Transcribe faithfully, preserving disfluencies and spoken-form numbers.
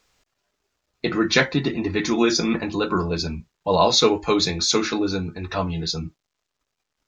It rejected individualism and liberalism, while also opposing socialism and communism.